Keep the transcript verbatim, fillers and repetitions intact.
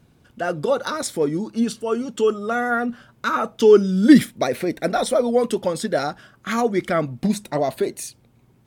that God has for you is for you to learn how to live by faith. And that's why we want to consider how we can boost our faith.